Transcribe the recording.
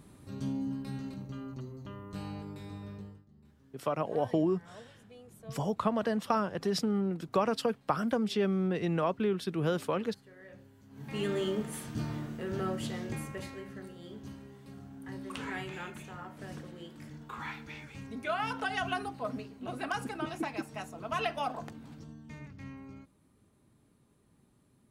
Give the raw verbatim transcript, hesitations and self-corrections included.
For dig overhovedet. Hvor kommer den fra? Er det sådan godt og trygt barndomshjem, en oplevelse, du havde i folkeskolen? Feelings, emotions, especially for me. I've been crying non-stop for like a week. Cry, baby. Yo estoy hablando por mí. Los demás que no les hagas caso. Me vale gorro.